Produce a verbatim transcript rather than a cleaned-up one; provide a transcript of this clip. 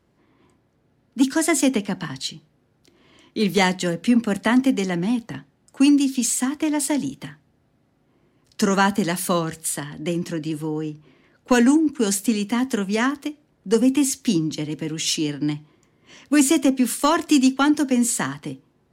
Di cosa siete capaci? Il viaggio è più importante della meta, quindi fissate la salita. Trovate la forza dentro di voi. Qualunque ostilità troviate, dovete spingere per uscirne. Voi siete più forti di quanto pensate.